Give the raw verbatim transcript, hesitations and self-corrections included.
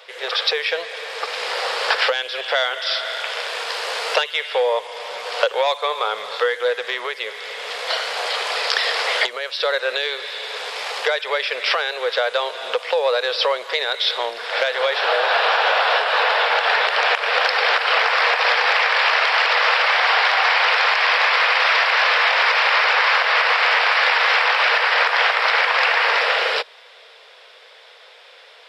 The institution, friends and parents, thank you for that welcome. I'm very glad to be with you. You may have started a new graduation trend, which I don't deplore, that is throwing peanuts on graduation day.